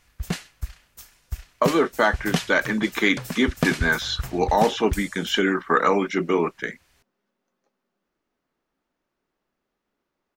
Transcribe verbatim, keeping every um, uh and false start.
Other factors that indicate giftedness will also be considered for eligibility.